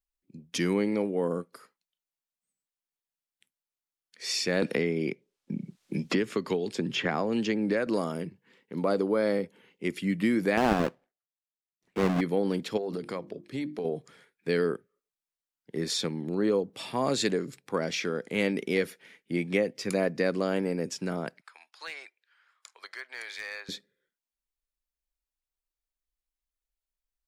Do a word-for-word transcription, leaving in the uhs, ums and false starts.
doing the work, set a difficult and challenging deadline. And by the way, if you do that and you've only told a couple people, there is some real positive pressure. And if you get to that deadline and it's not complete, well, the good news is